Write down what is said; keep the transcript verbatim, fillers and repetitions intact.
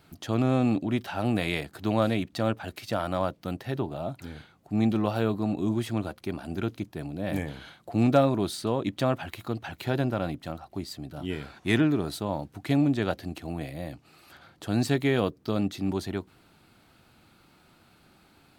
저는 우리 당 내에 그동안의 입장을 밝히지 않아왔던 태도가 네. 국민들로 하여금 의구심을 갖게 만들었기 때문에 네. 공당으로서 입장을 밝힐 건 밝혀야 된다는 입장을 갖고 있습니다. 예. 예를 들어서 북핵 문제 같은 경우에 전 세계의 어떤 진보 세력